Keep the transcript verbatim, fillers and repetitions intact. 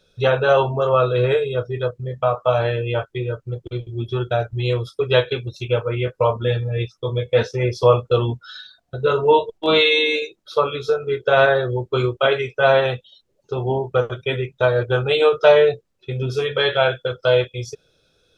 ज्यादा उम्र वाले हैं या फिर अपने पापा है या फिर अपने कोई बुजुर्ग आदमी है, उसको जाके पूछेगा भाई ये प्रॉब्लम है, इसको मैं कैसे सॉल्व करूं। अगर वो कोई सॉल्यूशन देता है, वो कोई उपाय देता है, तो वो करके देखता है। अगर नहीं होता है, फिर दूसरी बार ट्राई करता है, तीसरी